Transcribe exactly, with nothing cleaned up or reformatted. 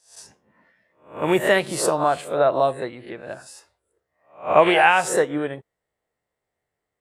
And we thank you so much for that love that you've given us. Lord, we ask that you would